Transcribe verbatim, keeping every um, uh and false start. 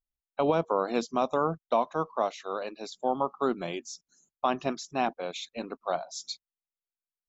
However, his mother, Doctor Crusher, and his former crewmates find him snappish and depressed.